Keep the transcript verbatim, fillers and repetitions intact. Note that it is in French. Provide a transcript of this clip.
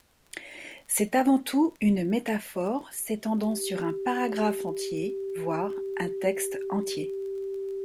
C'est avant tout une métaphore s'étendant sur un paragraphe entier, voire un texte entier.